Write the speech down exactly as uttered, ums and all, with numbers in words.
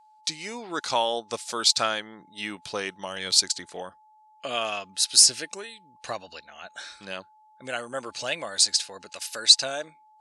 Do you recall the first time you played Mario sixty-four? Um, specifically, probably not. No. I mean, I remember playing Mario sixty-four, but the first time,